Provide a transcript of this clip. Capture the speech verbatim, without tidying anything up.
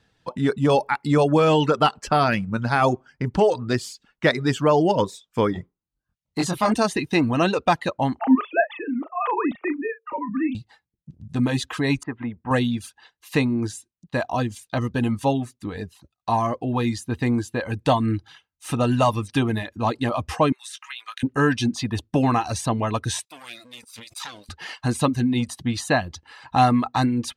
your, your your world at that time and how important this getting this role was for you? It's a fantastic thing. When I look back at on, on reflection, I always think that probably the most creatively brave things that I've ever been involved with are always the things that are done for the love of doing it. Like, you know, a primal scream, like an urgency that's born out of somewhere, like a story that needs to be told and something that needs to be said. Um, and